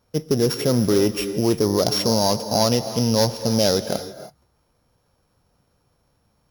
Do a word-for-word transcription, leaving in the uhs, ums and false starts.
A pedestrian bridge with a restaurant on it in North America.